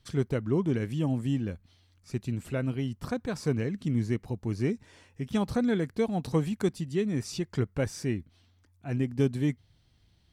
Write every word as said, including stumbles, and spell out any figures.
Le tableau de la vie en ville. C'est une flânerie très personnelle qui nous est proposée et qui entraîne le lecteur entre vie quotidienne et siècle passé. Anecdotes vécues,